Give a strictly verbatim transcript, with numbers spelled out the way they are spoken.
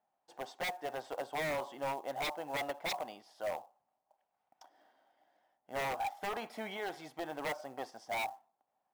perspective as, as well as, you know, in helping run the companies. So, you know, thirty-two years he's been in the wrestling business now.